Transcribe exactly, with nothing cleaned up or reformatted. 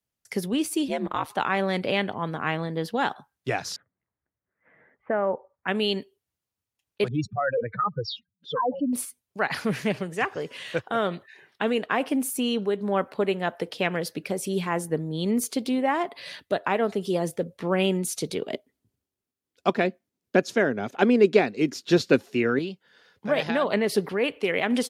Because we see him mm-hmm. off the island and on the island as well. Yes. So, I mean, it, well, he's part of the compass circle. I can right exactly. um, I mean, I can see Widmore putting up the cameras because he has the means to do that, but I don't think he has the brains to do it. Okay, that's fair enough. I mean, again, it's just a theory. Right. No, and it's a great theory. I'm just